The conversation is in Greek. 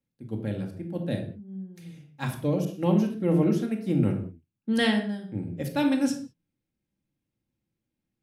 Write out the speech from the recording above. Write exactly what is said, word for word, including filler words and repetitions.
την κοπέλα αυτή ποτέ. Mm. Αυτός νόμιζε ότι πυροβολούσαν εκείνον. Ναι, ναι. Mm. Εφτά μήνες